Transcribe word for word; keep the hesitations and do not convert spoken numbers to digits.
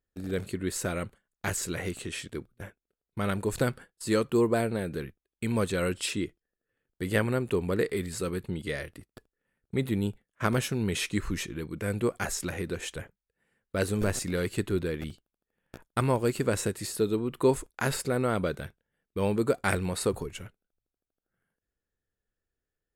دیدم که روی سرم اسلحه کشیده بودن. منم گفتم زیاد دور بر ندارید. این ماجرا چیه؟ بگمونم دنبال الیزابت میگردید. میدونی همشون مشکی پوشیده بودند و اسلحه داشتن و از اون وسیله‌ای که تو داری. اما آقایی که وسط ایستاده بود گفت اصلاً و ابداً. به ما بگو الماسا کجان؟